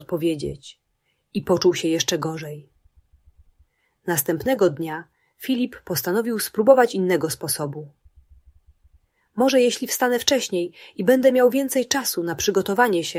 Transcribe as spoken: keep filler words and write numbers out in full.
odpowiedzieć i poczuł się jeszcze gorzej. Następnego dnia Filip postanowił spróbować innego sposobu. Może jeśli wstanę wcześniej i będę miał więcej czasu na przygotowanie się,